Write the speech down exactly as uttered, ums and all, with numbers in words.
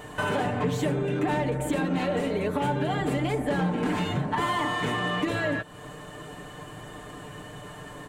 Je collectionne les robes et les hommes.